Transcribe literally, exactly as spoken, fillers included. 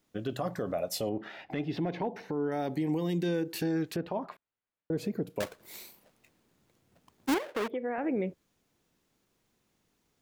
to talk to her about it. So thank you so much, Hope, for uh, being willing to, to, to talk for her Secrets book. Yeah, thank you for having me.